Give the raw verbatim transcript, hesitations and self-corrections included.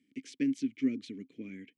Expensive drugs are required.